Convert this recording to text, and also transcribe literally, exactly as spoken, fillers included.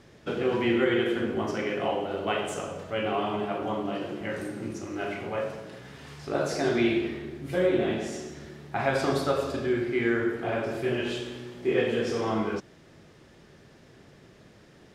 But it will be very different once I get all the lights up. Right now I only have one light in here and some natural light. So that's going to be very nice. I have some stuff to do here. I have to finish the edges along this